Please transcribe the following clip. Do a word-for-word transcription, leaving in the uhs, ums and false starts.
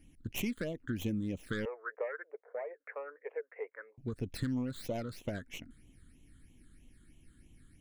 The chief actors in the affair regarded the quiet turn it had taken with a timorous satisfaction.